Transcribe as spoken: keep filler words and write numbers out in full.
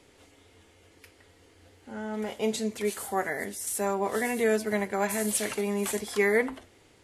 um, an inch and three quarters. So what we're going to do is we're going to go ahead and start getting these adhered.